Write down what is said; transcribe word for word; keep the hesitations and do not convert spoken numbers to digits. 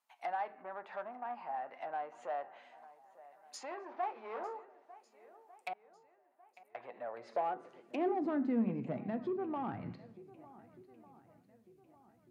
And I remember turning my head and I said, Suze, is that you? And I get no response. Animals aren't doing anything. Now keep in mind,